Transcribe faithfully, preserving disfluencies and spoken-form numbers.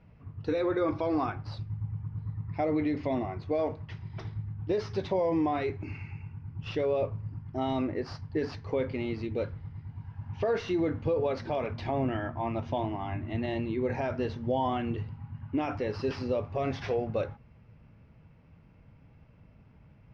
Today we're doing phone lines. How do we do phone lines? Well, this tutorial might show up. Um, it's it's quick and easy, but first you would put what's called a toner on the phone line, and then you would have this wand. Not this. This is a punch tool, but